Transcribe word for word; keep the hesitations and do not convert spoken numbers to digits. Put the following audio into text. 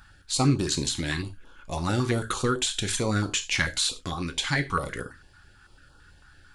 Some businessmen allow their clerks to fill out checks on the typewriter.